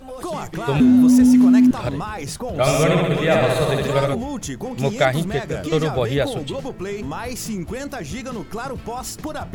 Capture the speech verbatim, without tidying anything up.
Com a Claro, você se conecta mais com o Multi com quinhentos mega que já vem com o Globoplay, mais cinquenta gigas no Claro Pós por apenas